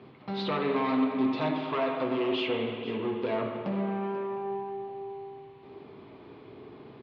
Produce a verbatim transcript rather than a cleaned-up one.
Starting on the tenth fret of the A string, your root there.